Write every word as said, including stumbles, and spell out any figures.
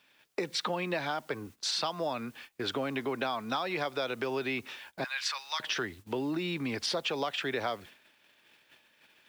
It's going to happen. Someone is going to go down. Now you have that ability, and it's a luxury. Believe me, it's such a luxury to have